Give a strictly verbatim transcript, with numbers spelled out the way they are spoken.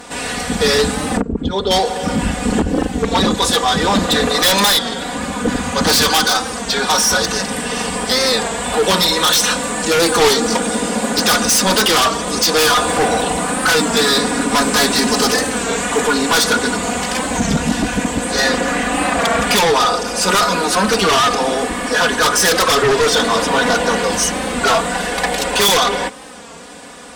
えー、ちょうど思い起こせばよんじゅうにねんまえに私はまだじゅうはっさいで、えー、ここにいました。代々木公園にいたんです。その時は日米安保海底満隊ということでここにいましたけども、えー、今日はそれはあのその時はあのやはり学生とか労働者の集まりだったんですが、今日は